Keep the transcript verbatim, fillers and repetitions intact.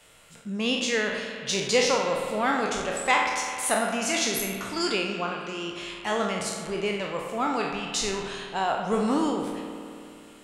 major judicial reform which would affect some of these issues, including one of the elements within the reform would be to uh, remove